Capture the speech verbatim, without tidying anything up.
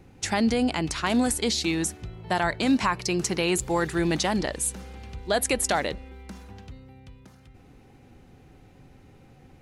trending and timeless issues that are impacting today's boardroom agendas. Let's get started.